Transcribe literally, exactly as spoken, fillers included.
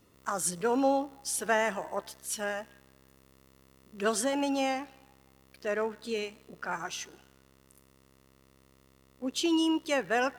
a z domu svého otce do země, kterou ti ukážu. Učiním tě velkým